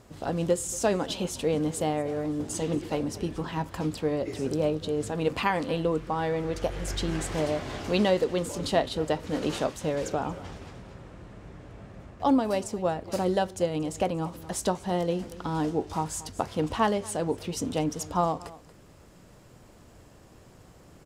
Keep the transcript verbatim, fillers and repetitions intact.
I mean, there's so much history in this area and so many famous people have come through it through the ages. I mean, apparently Lord Byron would get his cheese here. We know that Winston Churchill definitely shops here as well. On my way to work, what I love doing is getting off a stop early. I walk past Buckingham Palace, I walk through St James's Park.